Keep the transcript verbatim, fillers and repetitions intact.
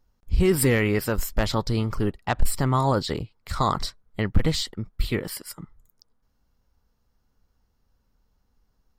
His areas of specialty include epistemology, Kant, and British empiricism.